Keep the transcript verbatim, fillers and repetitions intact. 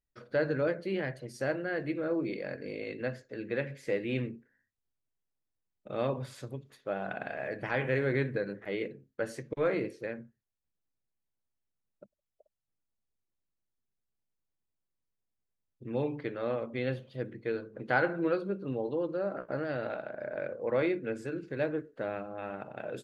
شفتها دلوقتي هتحسها انها قديمة أوي، يعني نفس الجرافيكس قديم. اه بس خفت، ف دي حاجة غريبة جدا الحقيقة، بس كويس يعني. ممكن، اه في ناس بتحب كده. انت عارف بمناسبة الموضوع ده، انا آه، قريب نزلت لعبة